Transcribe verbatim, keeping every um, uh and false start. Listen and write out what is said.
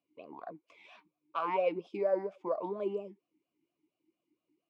anymore. I am here for only